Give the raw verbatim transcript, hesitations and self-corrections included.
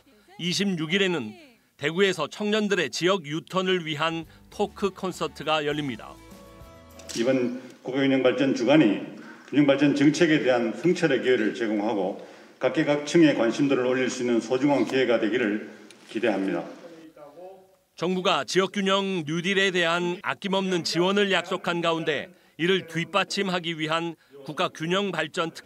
이십육 일에는 대구에서 청년들의 지역 유턴을 위한 토크 콘서트가 열립니다. 이번 국가균형발전 주간이 균형발전 정책에 대한 성찰의 기회를 제공하고 각계각층의 관심도를 올릴 수 있는 소중한 기회가 되기를 기대합니다. 정부가 지역균형 뉴딜에 대한 아낌없는 지원을 약속한 가운데 이를 뒷받침하기 위한 국가균형발전 특